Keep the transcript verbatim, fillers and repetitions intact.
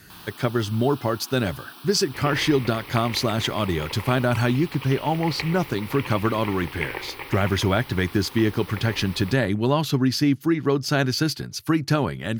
that covers more parts than ever. Visit carshield dot com slash audio to find out how you can pay almost nothing for covered auto repairs. Drivers who activate this vehicle protection today will also receive free roadside assistance, free towing, and